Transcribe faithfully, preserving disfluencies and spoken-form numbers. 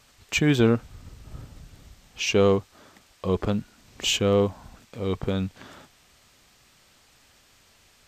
chooser, show, open, show, open,